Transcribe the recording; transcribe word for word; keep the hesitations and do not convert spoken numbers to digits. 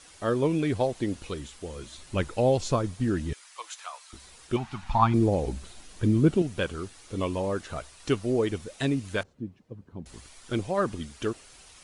Our lonely halting place was, like all Siberian post houses, built of pine logs, and little better than a large hut, devoid of any vestige of comfort, and horribly dirty.